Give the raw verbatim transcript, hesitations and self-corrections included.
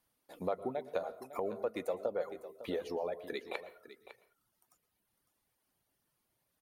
Va connectat a un petit altaveu piezoelèctric.